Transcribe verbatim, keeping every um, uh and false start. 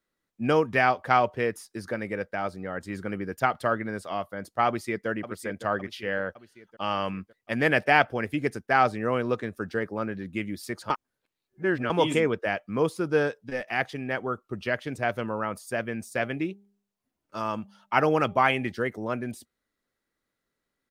no doubt Kyle Pitts is going to get a thousand yards. He's going to be the top target in this offense, probably see a thirty percent target share. Um, and then at that point, if he gets a thousand, you're only looking for Drake London to give you six hundred. There's no, I'm okay with that. Most of the, the Action Network projections have him around seven seventy. Um, I don't want to buy into Drake London's